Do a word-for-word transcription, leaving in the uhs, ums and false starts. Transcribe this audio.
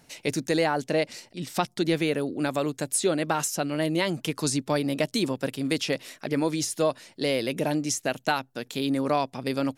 e tutte le altre, il fatto di avere una valutazione bassa non è neanche così poi negativo, perché invece abbiamo visto le, le grandi start-up che in Europa avevano